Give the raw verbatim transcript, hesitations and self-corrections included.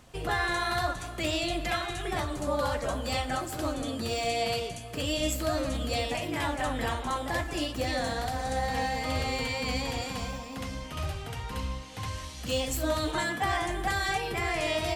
bao tiếng trống lân khua rộn ràng đón xuân về. Khi xuân về thấy nào trong lòng mong Tết đi chơi. Kìa xuân mang tên tới đây